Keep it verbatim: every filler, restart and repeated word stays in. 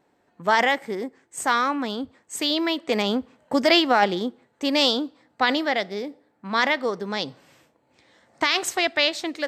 வரகு, சாமை, சீமை திணை, குதிரைவாலி, திணை, பனிவரகு, மரகோதுமை. Thanks for your patient listening.